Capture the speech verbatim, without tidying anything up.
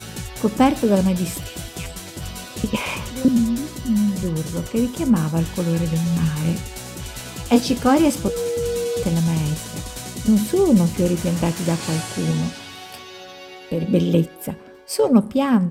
coperto dalla maestria di un azzurro che richiamava il colore del mare. Ai cicori esposti della maestra non sono fiori piantati da qualcuno per bellezza, sono piante